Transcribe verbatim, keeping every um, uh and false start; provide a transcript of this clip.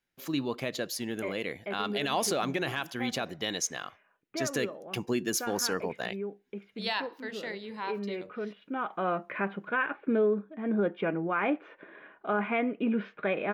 hopefully we'll catch up sooner than eh, later. Um, and also, I'm going to have to reach out to Dennis now, just to complete this full circle thing. Yeah, for sure, you have en to. En kunstner og kartograf med, han hedder John White, og han illustrerer